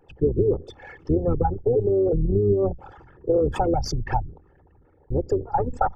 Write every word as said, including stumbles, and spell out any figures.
berührt, den er dann ohne Mühe äh, verlassen kann. Wird ihm einfach